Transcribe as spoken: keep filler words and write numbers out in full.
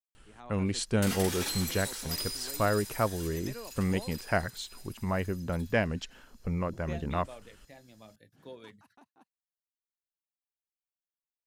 Only stern orders from Jackson kept his fiery cavalry from making attacks which might have done damage, but not damage enough. Tell me about it. COVID.